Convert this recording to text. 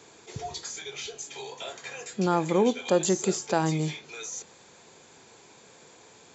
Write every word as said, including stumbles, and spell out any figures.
наврут в таджикистане